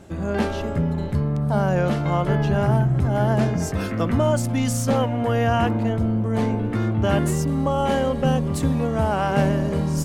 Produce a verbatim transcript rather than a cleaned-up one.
hurt you, I apologize. There must be some way I can bring that smile back to your eyes.